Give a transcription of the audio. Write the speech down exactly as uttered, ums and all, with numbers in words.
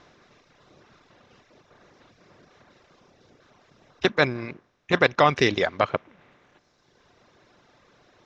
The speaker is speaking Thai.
ที่เป็นที่เป็นก้อนสี่เหลี่ยมป่ะครับ